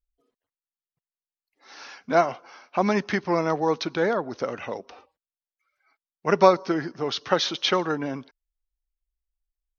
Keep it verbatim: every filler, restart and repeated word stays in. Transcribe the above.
Now, how many people in our world today are without hope? What about the, those precious children in